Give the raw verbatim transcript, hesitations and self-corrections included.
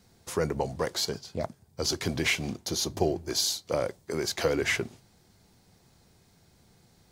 referendum on Brexit yeah. as a condition to support this uh, this coalition.